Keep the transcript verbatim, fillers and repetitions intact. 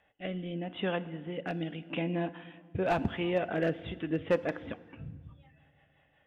Elle est naturalisée américaine peu après à la suite de cette action.